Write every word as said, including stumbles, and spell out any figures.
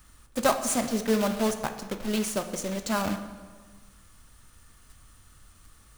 The doctor sent his groom on horseback to the police office in the town.